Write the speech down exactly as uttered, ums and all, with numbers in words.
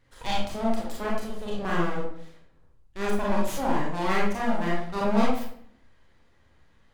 at ten to twenty feet long. As for mature, they October and next